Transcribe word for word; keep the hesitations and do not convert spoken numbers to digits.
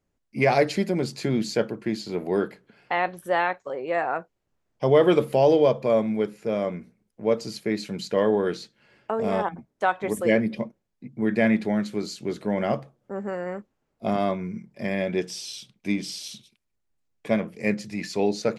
Yeah, I treat them as two separate pieces of work. Exactly. Yeah. However, the follow-up um with um what's his face from Star Wars, Oh yeah. um Doctor where Sleep. Danny Tor where Danny Torrance was was grown up. Mm-hmm. Um and it's these kind of entity soul sucking